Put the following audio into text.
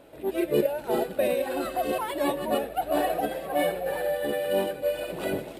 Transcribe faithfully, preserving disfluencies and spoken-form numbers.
Dia apa ya?